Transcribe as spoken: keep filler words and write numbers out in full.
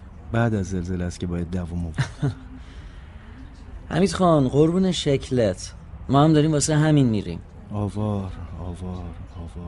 بعد از زلزله است که باید دووم آورد. حمید خان قربون شکلت، ما هم داریم واسه همین میریم. آوار آوار آوار.